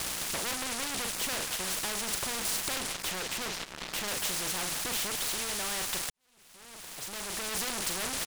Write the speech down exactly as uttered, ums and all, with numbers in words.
But when we read of churches, as is called state churches, churches that have bishops, you and I have to pay for, it never goes into them.